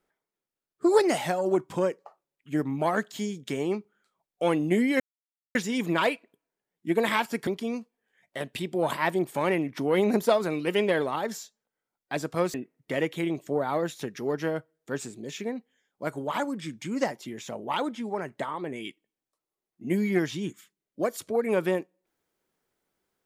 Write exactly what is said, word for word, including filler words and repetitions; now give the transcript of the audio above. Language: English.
Who in the hell would put your marquee game on New Year's Eve night? You're going to have to drinking and people having fun and enjoying themselves and living their lives as opposed to dedicating four hours to Georgia versus Michigan? Like, why would you do that to yourself? Why would you want to dominate New Year's Eve? What sporting event